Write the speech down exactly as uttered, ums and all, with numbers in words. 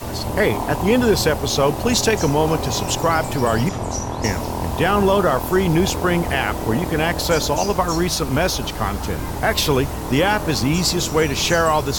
Hey, at the end of this episode, please take a moment to subscribe to our YouTube channel and download our free NewSpring app where you can access all of our recent message content. Actually, the app is the easiest way to share all this